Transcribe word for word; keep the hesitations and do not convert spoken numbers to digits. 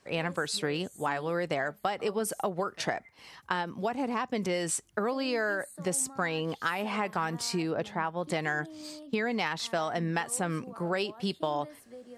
anniversary while we were there, but it was a work trip. Um, what had happened is earlier this spring, I had gone to a travel dinner here in Nashville and met some great people